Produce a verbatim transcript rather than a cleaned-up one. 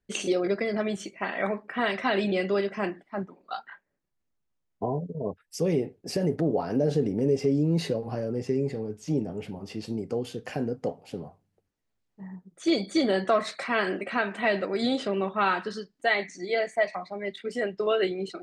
习，我就跟着他们一起看，然后看看了一年多就看看懂了。哦，所以虽然你不玩，但是里面那些英雄还有那些英雄的技能什么，其实你都是看得懂，是吗？技技能倒是看看不太懂，英雄的话就是在职业赛场上面出现多的英雄，